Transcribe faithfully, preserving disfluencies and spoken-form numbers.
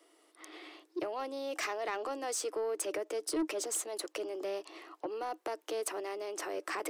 영원히 강을 안 건너시고 제 곁에 쭉 계셨으면 좋겠는데 엄마 아빠께 전하는 저의 가득